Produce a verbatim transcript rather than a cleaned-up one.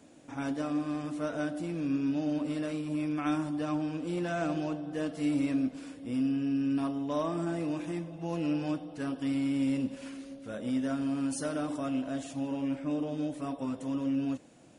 أحدا فأتموا إليهم عهدهم إلى مدتهم إن الله يحب المتقين فإذا انسلخ الأشهر الحرم فاقتلوا المشركين